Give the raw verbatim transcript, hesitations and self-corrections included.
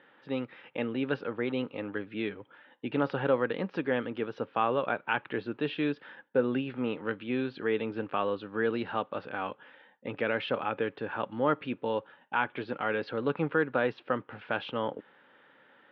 and leave us a rating and review. You can also head over to Instagram and give us a follow at Actors with Issues. Believe me, reviews, ratings, and follows really help us out and get our show out there to help more people, actors and artists who are looking for advice from professional